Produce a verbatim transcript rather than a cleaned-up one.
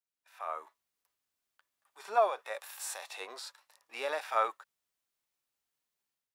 O. With lower depth settings, the L F O